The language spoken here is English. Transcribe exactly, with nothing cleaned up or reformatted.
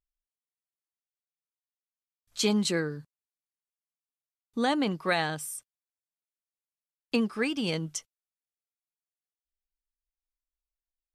ginger, lemongrass. Ingredient: